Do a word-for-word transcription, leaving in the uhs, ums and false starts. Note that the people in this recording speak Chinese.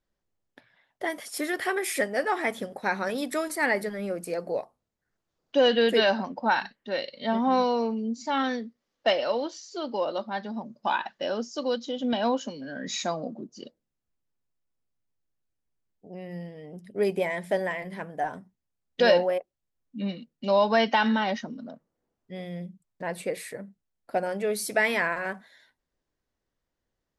但其实他们审的倒还挺快，好像一周下来就能有结果。最，对对对，很快，对。然嗯，后像北欧四国的话就很快，北欧四国其实没有什么人生，我估计。嗯，瑞典、芬兰他们的，挪对，威，嗯，挪威、丹麦什么的。嗯，那确实，可能就是西班牙。